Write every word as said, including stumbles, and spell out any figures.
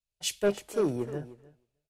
Perspektiv.